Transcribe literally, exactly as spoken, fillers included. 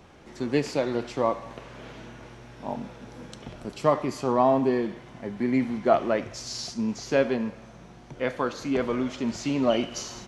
to this side of the truck. Um, the truck is surrounded, I believe we've got like seven F R C Evolution scene lights.